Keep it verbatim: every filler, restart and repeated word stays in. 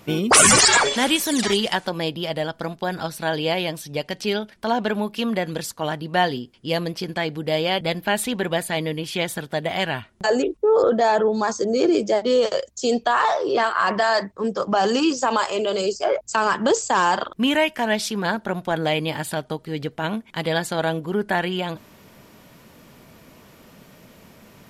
Nadison Brie atau Maddie adalah perempuan Australia yang sejak kecil telah bermukim dan bersekolah di Bali. Ia mencintai budaya dan fasih berbahasa Indonesia serta daerah. Bali itu udah rumah sendiri, jadi cinta yang ada untuk Bali sama Indonesia sangat besar. Mirai Karashima, perempuan lainnya asal Tokyo, Jepang, adalah seorang guru tari yang